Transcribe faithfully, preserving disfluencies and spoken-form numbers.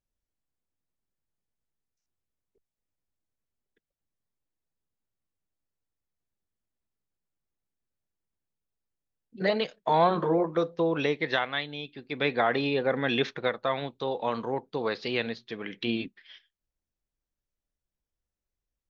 नहीं नहीं, on road तो लेके जाना ही नहीं, क्योंकि भाई गाड़ी अगर मैं लिफ्ट करता हूँ तो ऑन रोड तो वैसे ही अनस्टेबिलिटी।